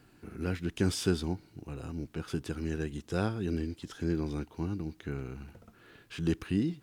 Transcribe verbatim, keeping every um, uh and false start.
l'âge de quinze seize ans. Voilà, mon père s'était remis à la guitare. Il y en a une qui traînait dans un coin, donc euh, je l'ai pris.